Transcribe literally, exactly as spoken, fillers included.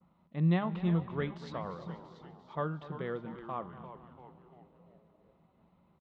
And now came a great sorrow, harder to bear than poverty.